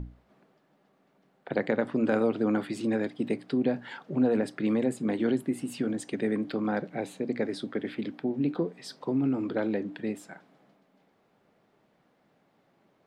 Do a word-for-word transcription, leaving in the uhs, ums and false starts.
Para cada fundador de una oficina de arquitectura, una de las primeras y mayores decisiones que deben tomar acerca de su perfil público es cómo nombrar la empresa.